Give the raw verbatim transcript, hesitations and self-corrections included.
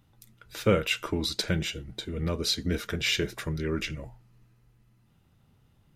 Thirch calls attention to another significant shift from the original.